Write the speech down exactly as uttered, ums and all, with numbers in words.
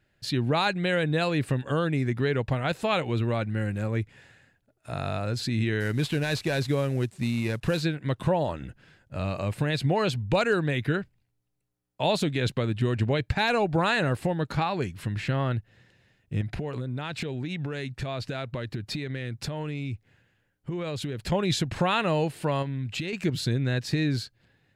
See, Rod Marinelli from Ernie, the great opponent. I thought it was Rod Marinelli. Uh, let's see here. Mister Nice Guy's going with the uh, President Macron uh, of France. Morris Buttermaker, also guessed by the Georgia boy. Pat O'Brien, our former colleague from Sean in Portland. Nacho Libre tossed out by Tortilla Man Tony. Who else do we have? Tony Soprano from Jacobson. That's his